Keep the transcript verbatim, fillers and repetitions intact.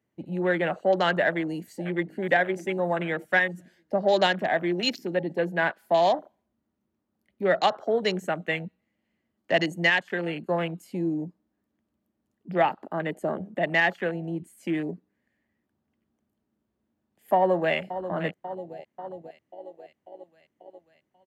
you were going to hold on to every leaf. So you recruit every single one of your friends to hold on to every leaf so that it does not fall. You are upholding something that is naturally going to drop on its own, that naturally needs to fall away, fall away, fall away, fall away, fall away, fall away, fall away, fall away.